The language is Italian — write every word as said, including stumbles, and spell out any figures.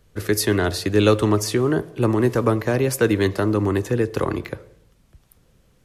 Perfezionarsi dell'automazione, la moneta bancaria sta diventando moneta elettronica.